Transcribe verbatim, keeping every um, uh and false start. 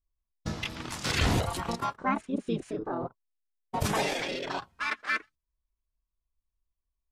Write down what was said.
Class U C symbol.